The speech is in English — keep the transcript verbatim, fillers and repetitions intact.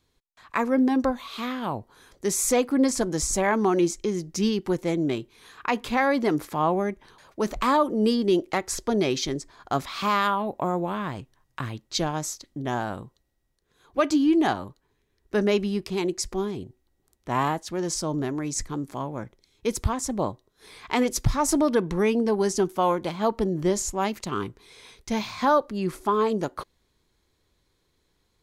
I remember how. The sacredness of the ceremonies is deep within me. I carry them forward without needing explanations of how or why. I just know. What do you know? But maybe you can't explain. That's where the soul memories come forward. It's possible. And it's possible to bring the wisdom forward to help in this lifetime, to help you find the